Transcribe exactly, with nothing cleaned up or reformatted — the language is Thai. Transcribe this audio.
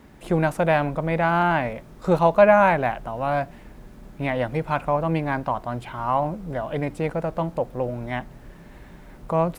คิวนักแสดงมันก็ไม่ได้คือเขาก็ได้แหละแต่ว่าเนี่ยอย่างพี่พัดเขาต้องมีงานต่อตอนเช้าเดี๋ยว energy ก็จะต้องตกลงเงี้ยก็